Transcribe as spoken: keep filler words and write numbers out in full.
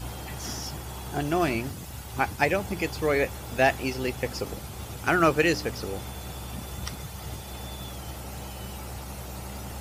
It's annoying. I, I don't think it's Roy that easily fixable. I don't know if it is fixable.